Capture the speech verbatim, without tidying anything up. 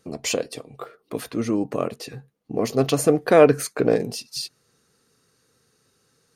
Na przeciąg, powtórzył uparcie. Można czasem kark skręcić.